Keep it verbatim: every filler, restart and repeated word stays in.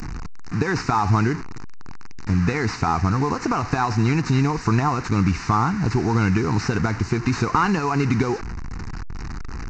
There's five hundred. And there's five hundred. Well, that's about one thousand units, and you know what? For now, that's going to be fine. That's what we're going to do. I'm going to set it back to fifty. So I know I need to go